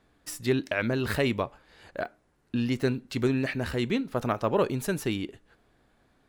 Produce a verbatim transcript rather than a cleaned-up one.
ديال الاعمال الخايبه اللي تيبانوا لنا حنا خايبين فتنعتبروه انسان سيء.